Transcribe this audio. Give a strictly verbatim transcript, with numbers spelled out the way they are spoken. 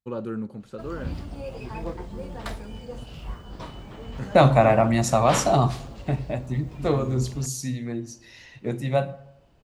Pulador no computador? Então, cara, era a minha salvação. De todos possíveis. Eu tive a